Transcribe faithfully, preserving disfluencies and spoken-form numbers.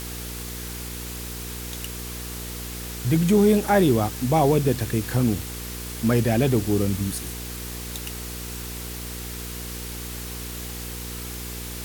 Duk jihohin Arewa ba wadda ta kai Kano mai Dala da Goron Dutse.